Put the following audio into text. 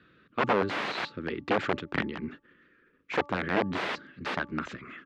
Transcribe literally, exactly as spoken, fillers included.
Others of a different opinion shook their heads and said nothing.